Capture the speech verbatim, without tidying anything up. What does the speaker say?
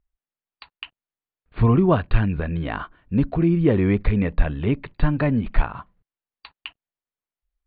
Bũrũri wa Tanzania nĩ kũrĩ iria rĩũĩkaine ta Lake Tanganyika.